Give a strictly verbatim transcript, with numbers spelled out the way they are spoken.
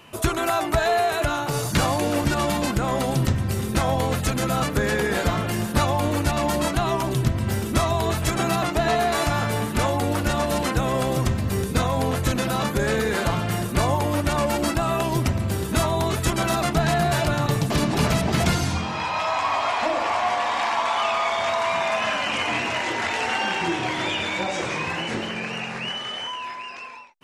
Tú no la verás, no, no, no, no, tú no la verás, no, no, no, no, tú no la verás, no, no, no, no, tú no la verás, no, no, no, no, tú no la verás.